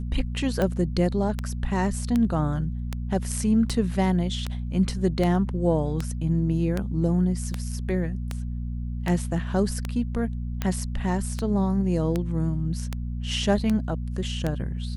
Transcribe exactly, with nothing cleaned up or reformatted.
Pictures of the deadlocks past and gone have seemed to vanish into the damp walls in mere lowness of spirits, as the housekeeper has passed along the old rooms, shutting up the shutters.